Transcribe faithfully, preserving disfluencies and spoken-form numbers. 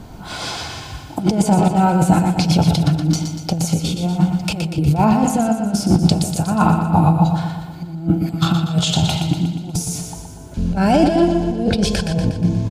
Und der Seminar ist eigentlich auf der Hand, dass wir hier die Wahrheit sagen müssen und dass da aber auch eine Arbeit stattfinden muss. Beide Möglichkeiten